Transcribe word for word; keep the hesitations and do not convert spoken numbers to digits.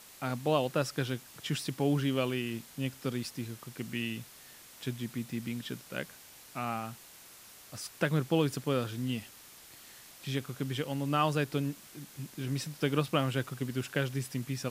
a bola otázka, že či už ste používali niektorý z tých ako keby ChatGPT, Bing, Chat tak a, a takmer polovica povedala, že nie. Čiže ako keby, že ono naozaj to, že my sa to tak rozprávame, že ako keby to už každý s tým písal